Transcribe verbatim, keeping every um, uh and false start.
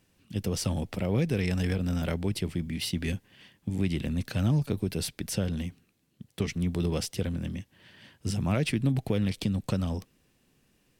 этого самого провайдера, я, наверное, на работе выбью себе выделенный канал какой-то специальный. Тоже не буду вас терминами заморачивать, но буквально кину канал